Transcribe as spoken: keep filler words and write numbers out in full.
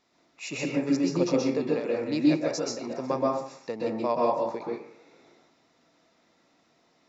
She had previously contributed to the relief efforts in the aftermath of the Nepal earthquake.